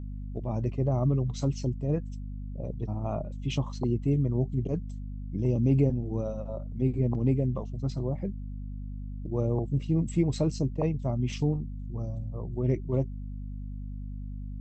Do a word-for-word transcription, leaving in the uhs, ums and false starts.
وبعد كده عملوا مسلسل تالت آه، بتاع في شخصيتين من ووكينج ديد، اللي هي ميجان وميجان ونيجان بقوا في مسلسل واحد. و- وفي في في مسلسل تاني بتاع ميشون و- وريك وريك